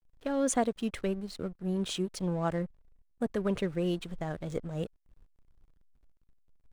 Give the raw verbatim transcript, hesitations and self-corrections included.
He always had a few twigs or green shoots in water, let the winter rage without as it might.